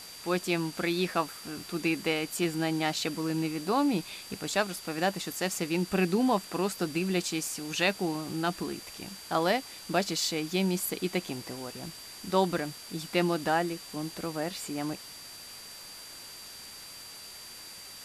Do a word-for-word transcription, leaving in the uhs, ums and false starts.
Потім приїхав туди, де ці знання ще були невідомі, і почав розповідати, що це все він придумав, просто дивлячись у ЖЕКу на плитки. Але, бачиш, є місце і таким теоріям. Добре, йдемо далі контроверсіями.